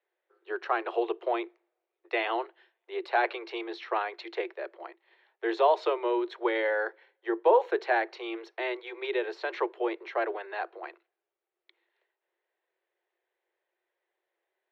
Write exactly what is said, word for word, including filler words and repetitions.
you're trying to hold a point down. The attacking team is trying to take that point. There's also modes where you're both attack teams and you meet at a central point and try to win that point.